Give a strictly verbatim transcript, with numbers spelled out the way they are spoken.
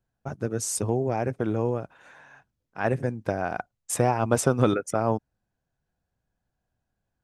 واحدة بس، هو عارف اللي هو، عارف انت، ساعة مثلا ولا ساعة.